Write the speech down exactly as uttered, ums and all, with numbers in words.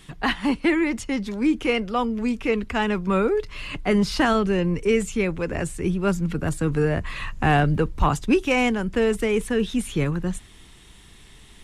a Heritage Weekend, long weekend kind of mode. And Sheldon is here with us. He wasn't with us over the, um, the past weekend on Thursday, so he's here with us